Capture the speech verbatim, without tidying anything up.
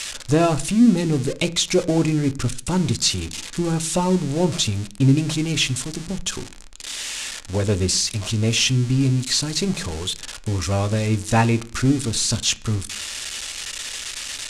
There are few men of extraordinary profundity who are found wanting in an inclination for the bottle. Whether this inclination be an exciting cause, or rather a valid proof of such proof,